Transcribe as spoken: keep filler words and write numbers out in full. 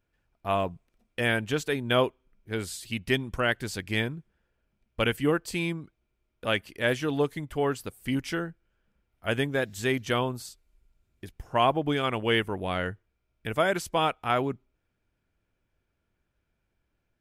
Uh, and just a note, because he didn't practice again, but if your team, like as you're looking towards the future, I think that Zay Jones is probably on a waiver wire. And if I had a spot, I would